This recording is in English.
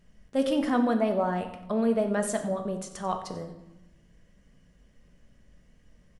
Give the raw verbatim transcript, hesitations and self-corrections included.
They can come when they like, only they mustn't want me to talk to them.